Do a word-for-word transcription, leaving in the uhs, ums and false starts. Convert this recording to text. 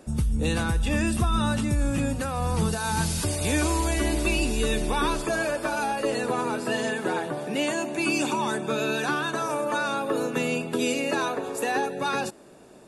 And I just want you to know that you and me, it was good, but it wasn't right. And it'll be hard, but I know I will make it out step by step.